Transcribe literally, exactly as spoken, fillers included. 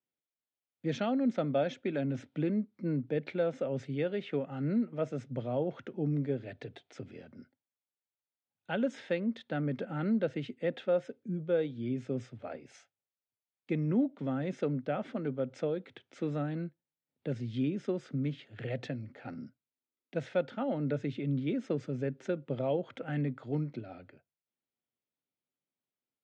Wir schauen uns am Beispiel eines blinden Bettlers aus Jericho an, was es braucht, um gerettet zu werden. Alles fängt damit an, dass ich etwas über Jesus weiß. Genug weiß, um davon überzeugt zu sein, dass Jesus mich retten kann. Das Vertrauen, das ich in Jesus setze, braucht eine Grundlage.